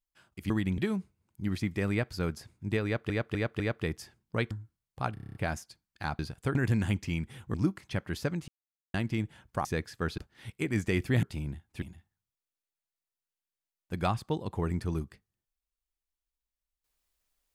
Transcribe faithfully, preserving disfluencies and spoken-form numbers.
If you're reading do, you receive daily episodes and daily update, update, update, updates. Right? Podcast app is three hundred nineteen, or Luke chapter seventeen, nineteen, six verses. It is day three hundred thirteen. The Gospel according to Luke.